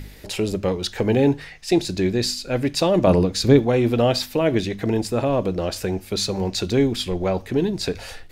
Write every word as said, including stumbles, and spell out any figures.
As the boat was coming in, it seems to do this every time by the looks of it. Wave a nice flag as you're coming into the harbour. Nice thing for someone to do, sort of welcoming into it.